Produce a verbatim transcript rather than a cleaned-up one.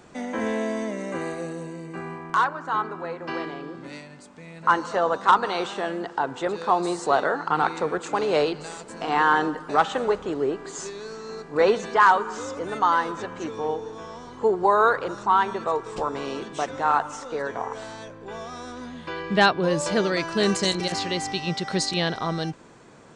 I was on the way to winning until the combination of Jim Comey's letter on October twenty-eighth and Russian WikiLeaks raised doubts in the minds of people who were inclined to vote for me but got scared off. That was Hillary Clinton yesterday speaking to Christiane Amanpour.